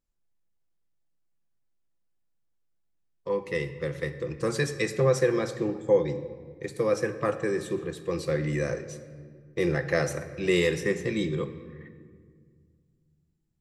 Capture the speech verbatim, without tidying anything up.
Ok, perfecto. Entonces, esto va a ser más que un hobby. Esto va a ser parte de sus responsabilidades en la casa. Leerse ese libro